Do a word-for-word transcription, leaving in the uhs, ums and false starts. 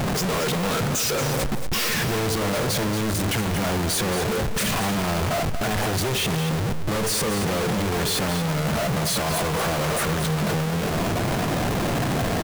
There's a, so we use the term value, so on an acquisition, let's say that you were selling a, a software product, for example,